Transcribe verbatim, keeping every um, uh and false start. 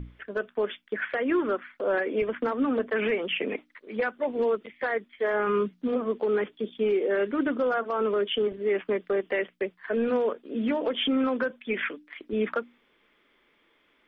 творческих союзов, и в основном это женщины. Я пробовала писать музыку на стихи Люды Головановой, очень известной поэтессы, но ее очень много пишут, и в каком